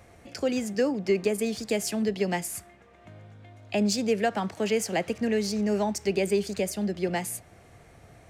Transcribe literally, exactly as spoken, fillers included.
électrolyse d'eau ou de gazéification de biomasse. Engie développe un projet sur la technologie innovante de gazéification de biomasse.